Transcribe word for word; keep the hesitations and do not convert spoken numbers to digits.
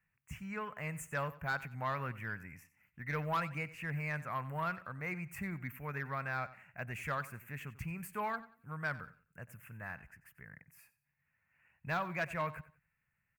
teal and stealth Patrick Marleau jerseys. You're going to want to get your hands on one or maybe two before they run out at the Sharks official team store. Remember, that's a Fanatics experience. Now we got you all